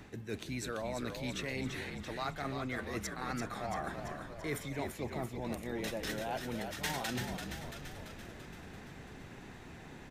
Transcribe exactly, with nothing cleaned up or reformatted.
The keys are all on the keychain. To lock on one, you're, it's on the car. If you don't feel comfortable in the area that you're at when you're on,